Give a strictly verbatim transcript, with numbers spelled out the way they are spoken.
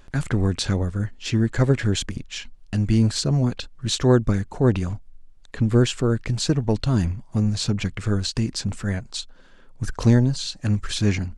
Afterwards, however, she recovered her speech, and being somewhat restored by a cordial, conversed for a considerable time on the subject of her estates in France, with clearness and precision.